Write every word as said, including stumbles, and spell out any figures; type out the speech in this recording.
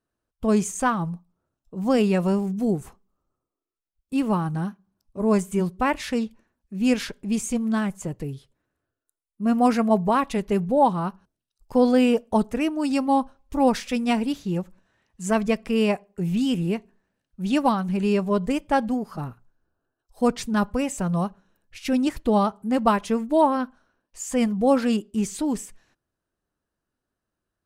той сам виявив був. Івана, розділ перший, вірш вісімнадцятий. Ми можемо бачити Бога, коли отримуємо прощення гріхів завдяки вірі в Євангеліє води та духа. Хоч написано, що ніхто не бачив Бога, Син Божий Ісус